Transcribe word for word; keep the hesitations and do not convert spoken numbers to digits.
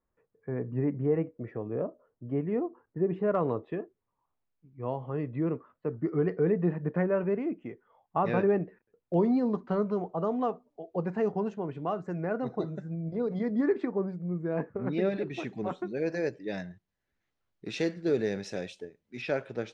e, bir, bir yere gitmiş oluyor. Geliyor bize bir şeyler anlatıyor. Ya hani diyorum bir öyle öyle de- detaylar veriyor ki. Abi hani Evet. ben on yıllık tanıdığım adamla o, o detayı konuşmamışım abi. Sen nereden konuştun? Niye, niye, niye öyle bir şey konuştunuz yani? Niye öyle bir şey konuştunuz? Evet evet yani. E şeyde de öyle ya mesela işte. İş arkadaşları